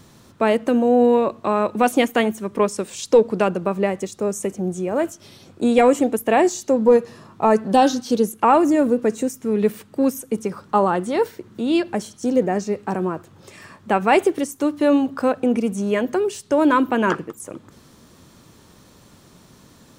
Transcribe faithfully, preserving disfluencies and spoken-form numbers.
Поэтому э, у вас не останется вопросов, что куда добавлять и что с этим делать. И я очень постараюсь, чтобы э, даже через аудио вы почувствовали вкус этих оладьев и ощутили даже аромат. Давайте приступим к ингредиентам, что нам понадобится.